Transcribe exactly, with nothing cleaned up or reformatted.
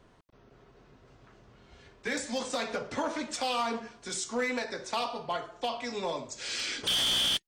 This looks like the perfect time to scream at the top of my fucking lungs.